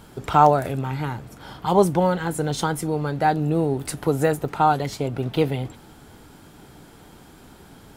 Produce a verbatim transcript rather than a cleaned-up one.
The power in my hands. I was born as an Ashanti woman that knew to possess the power that she had been given.